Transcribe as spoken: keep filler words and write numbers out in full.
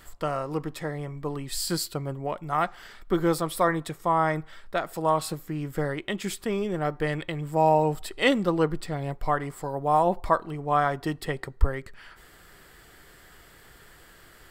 the libertarian belief system and whatnot, because I'm starting to find that philosophy very interesting, and I've been involved in the Libertarian Party for a while, partly why I did take a break.